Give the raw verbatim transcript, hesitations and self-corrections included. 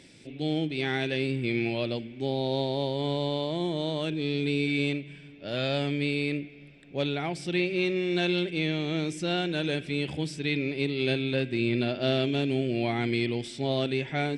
المغضوب عليهم ولا الضالين آمين. والعصر إن الإنسان لفي خسر إلا الذين آمنوا وعملوا الصالحات